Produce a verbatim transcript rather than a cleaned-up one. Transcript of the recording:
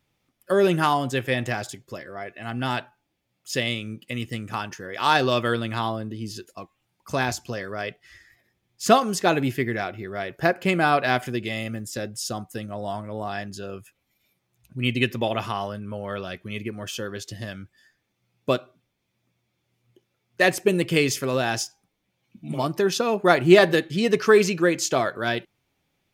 Erling Haaland's a fantastic player, right? And I'm not saying anything contrary. I love Erling Haaland. He's a class player, right? Something's got to be figured out here, right? Pep came out after the game and said something along the lines of, we need to get the ball to Haaland more, like we need to get more service to him. But that's been the case for the last month or so, right? He had the he had the crazy great start, right?